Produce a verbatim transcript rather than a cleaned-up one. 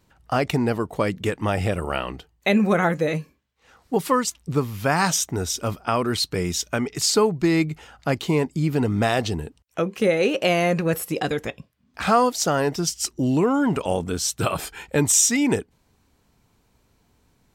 I can never quite get my head around. And what are they? Well, first, the vastness of outer space. I mean, it's so big, I can't even imagine it. Okay, and what's the other thing? How have scientists learned all this stuff and seen it?